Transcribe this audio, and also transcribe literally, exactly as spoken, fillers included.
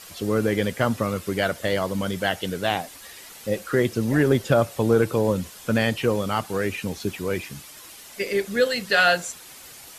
So where are they going to come from if we got to pay all the money back into that? It creates a really tough political and financial and operational situation. It really does.